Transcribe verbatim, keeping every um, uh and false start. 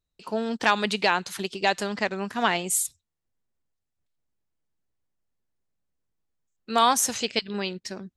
Com um trauma de gato. Falei que gato eu não quero nunca mais. Nossa, fica muito.